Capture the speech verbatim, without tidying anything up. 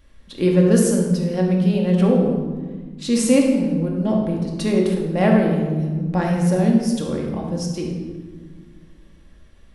to ever listen to him again at all. She certainly would not be deterred from marrying him by his own story of his death.